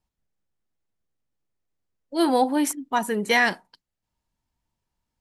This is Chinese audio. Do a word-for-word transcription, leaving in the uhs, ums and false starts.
为什么会是花生酱？